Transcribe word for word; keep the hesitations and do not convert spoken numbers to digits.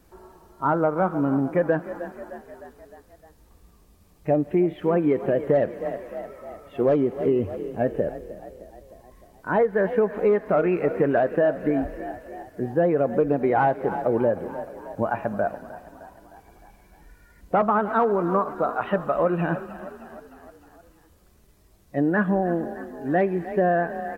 على الرغم من كده كان في شوية عتاب. شوية ايه؟ عتاب. عايز اشوف ايه طريقة العتاب دي، ازاي ربنا بيعاتب اولاده واحبائه. طبعا اول نقطة احب اقولها انه ليس